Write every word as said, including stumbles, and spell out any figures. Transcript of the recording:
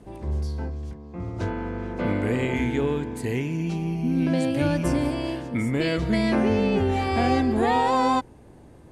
May your days May your days be merry and bright.